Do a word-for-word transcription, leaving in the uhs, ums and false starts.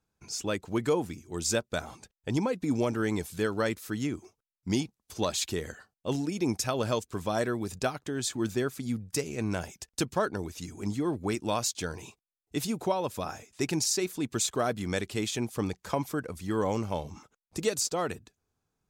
like Wegovy or Zepbound, and you might be wondering if they're right for you. Meet PlushCare, a leading telehealth provider with doctors who are there for you day and night to partner with you in your weight loss journey. If you qualify, they can safely prescribe you medication from the comfort of your own home. To get started,